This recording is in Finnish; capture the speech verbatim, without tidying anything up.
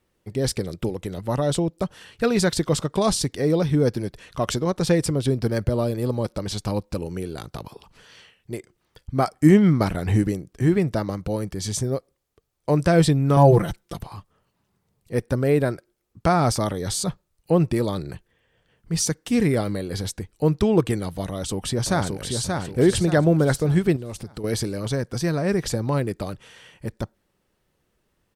kesken on tulkinnanvaraisuutta, ja lisäksi koska Classic ei ole hyötynyt kaksituhattaseitsemän syntyneen pelaajan ilmoittamisesta otteluun millään tavalla. Niin mä ymmärrän hyvin, hyvin tämän pointin, siis on täysin naurettavaa, että meidän pääsarjassa on tilanne, missä kirjaimellisesti on tulkinnanvaraisuuksia säännöksiä. Ja yksi, mikä mun mielestä on hyvin nostettu esille, on se, että siellä erikseen mainitaan, että